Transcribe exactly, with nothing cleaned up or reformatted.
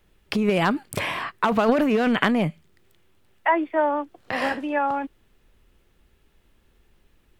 kidea. Hau, eguerdion, Ane? Aixo, eguerdion.